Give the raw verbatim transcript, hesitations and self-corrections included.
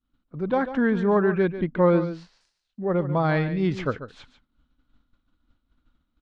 The doctor has ordered it because one of my knees hurts.